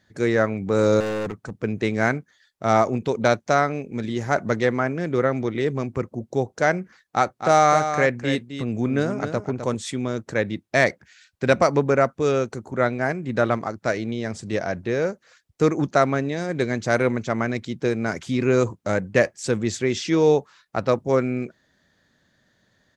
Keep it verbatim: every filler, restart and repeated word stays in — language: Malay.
mereka yang berkepentingan uh, untuk datang melihat bagaimana diorang boleh memperkukuhkan Akta Kredit Pengguna, Pengguna ataupun atau Consumer Credit Act. Terdapat beberapa kekurangan di dalam akta ini yang sedia ada, terutamanya dengan cara macam mana kita nak kira uh, debt service ratio ataupun